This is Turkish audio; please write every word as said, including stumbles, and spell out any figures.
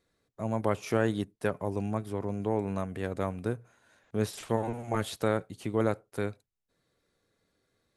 Ama Batshuayi gitti. Alınmak zorunda olunan bir adamdı. Ve son maçta iki gol attı.